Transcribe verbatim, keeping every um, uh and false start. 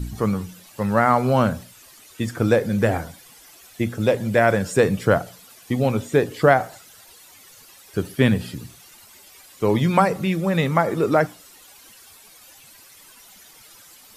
from the from round one, he's collecting data. He's collecting data and setting traps. He want to set traps to finish you. So you might be winning. It might look like